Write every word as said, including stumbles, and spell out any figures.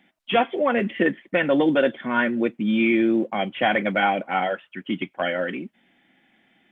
Just wanted to spend a little bit of time with you um, chatting about our strategic priorities.